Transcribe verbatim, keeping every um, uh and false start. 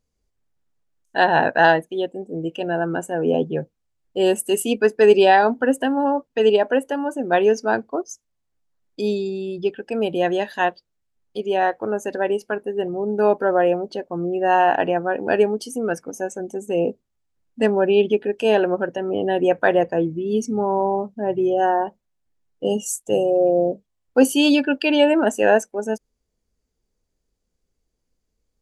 Ah, ah, es que ya te entendí que nada más sabía yo. Este, sí, pues pediría un préstamo, pediría préstamos en varios bancos y yo creo que me iría a viajar. Iría a conocer varias partes del mundo, probaría mucha comida, haría, va- haría muchísimas cosas antes de, de morir. Yo creo que a lo mejor también haría paracaidismo, haría, este, pues sí, yo creo que haría demasiadas cosas.